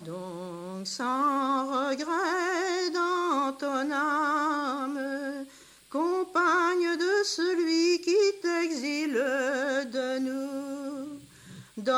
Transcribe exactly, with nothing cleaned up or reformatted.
Donc sans regret dans ton âme, compagne de celui qui t'exile de nous,